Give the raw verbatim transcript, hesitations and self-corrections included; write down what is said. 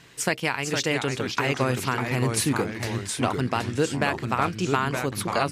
Verkehr eingestellt und im Allgäu fahren keine Züge. Und auch in Baden-Württemberg warnt die Bahn vor Zugausfällen.